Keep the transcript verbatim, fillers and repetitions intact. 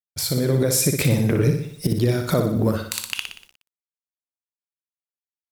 Amasomero ga sekendule egya Kaggwa.